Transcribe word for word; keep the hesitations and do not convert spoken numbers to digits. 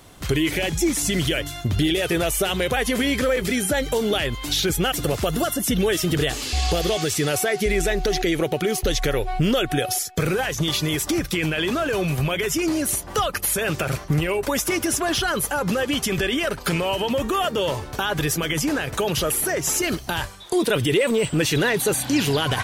Приходи с семьей! Билеты на самые пати выигрывай в Рязань онлайн с шестнадцатого по двадцать седьмое сентября. Подробности на сайте рязань точка европа плюс точка ру. Ноль плюс. Праздничные скидки на линолеум в магазине «Сток-центр». Не упустите свой шанс обновить интерьер к Новому году. Адрес магазина: Комшоссе семь А. Утро в деревне начинается с Ижлада.